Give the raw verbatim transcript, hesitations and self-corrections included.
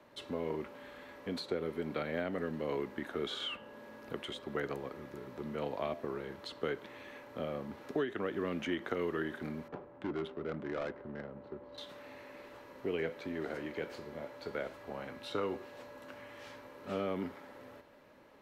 mode instead of in diameter mode because of just the way the, the, the mill operates. But um, or you can write your own G code, or you can do this with M D I commands. It's really up to you how you get to that to that point. So um,